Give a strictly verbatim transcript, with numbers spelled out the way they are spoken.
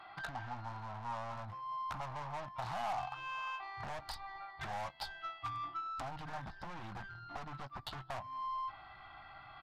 Aha! What? What? one hundred ninety-three, but where did you get the keep up?